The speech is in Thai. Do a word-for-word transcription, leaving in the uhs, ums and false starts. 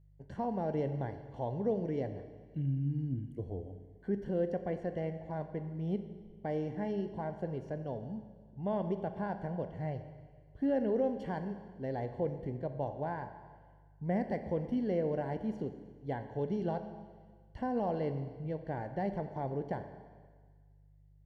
เข้ามาเรียนใหม่ของโรงเรียนอ่ะอืมโอ้โหคือเธอจะไปแสดงความเป็นมิตรไปให้ความสนิทสนมมอบมิตรภาพทั้งหมดให้เพื่อนร่วมชั้นหลายๆคนถึงกับบอกว่าแม้แต่คนที่เลวร้ายที่สุดอย่างโคดี้ลอตถ้าลอเรนมีโอกาสได้ทำความรู้จัก